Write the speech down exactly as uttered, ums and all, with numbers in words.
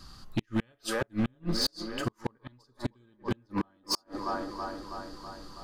It reacts with amines to for the N sixty two benzamides.